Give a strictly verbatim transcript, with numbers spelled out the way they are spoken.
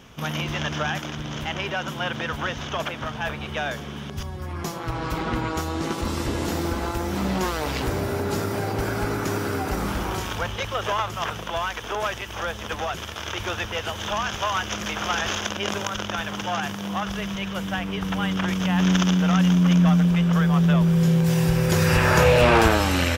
when he's in the track, and he doesn't let a bit of risk stop him from having a go. When Nicholas Ivanov is flying, it's always interesting to watch, because if there's a tight line that can be flown, he's the one that's going to fly it. I've seen Nicholas take his plane through gaps that I didn't think I could fit through myself.